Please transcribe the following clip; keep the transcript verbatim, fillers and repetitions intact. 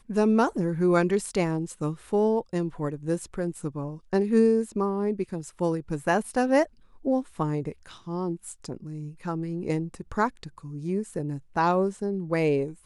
The mother who understands the full import of this principle and whose mind becomes fully possessed of it will find it constantly coming into practical use in a thousand ways.